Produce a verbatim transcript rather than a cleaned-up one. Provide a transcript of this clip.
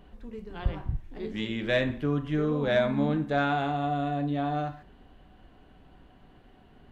Tous les deux. Allez. Allez. Vivento giù è montagna.